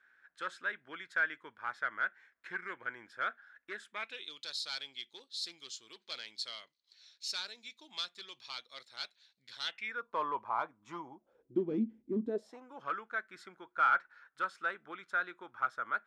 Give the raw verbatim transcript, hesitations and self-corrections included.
जसलाई बोलीचालीको भाषामा खिर्रो भनिन्छ। यसबाट एउटा सारङ्गीको सिङ्गो स्वरूप बनाइन्छ। सारङ्गीको माथिल्लो भाग अर्थात् घाँटी र तल्लो भाग जिउ दुवै एउटा सिङ्गो हलुका किसिमको काठ जसलाई बोलीचालीको भाषामा